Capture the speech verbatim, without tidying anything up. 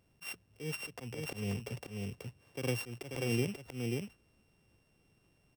Este comportamiento ¿te resulta familiar?